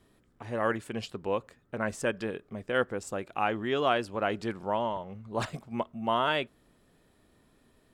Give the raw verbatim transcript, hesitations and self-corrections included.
I had already finished the book, and I said to my therapist, like, I realized what I did wrong. Like, my, my